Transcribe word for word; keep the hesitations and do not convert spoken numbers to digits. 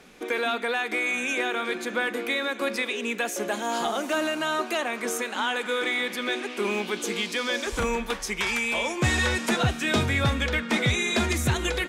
तलाक लगी यारों विच बैठ के मैं कुछ भी नहीं दसदा हाँ गल ना करा किसे नाल गोरी च मैनू तू पुछगी जो मैनू तू पुछगी ओ मेरे विच वज ओदी वंग टुट गई ओदी संग